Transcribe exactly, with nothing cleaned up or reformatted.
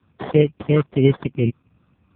characteristically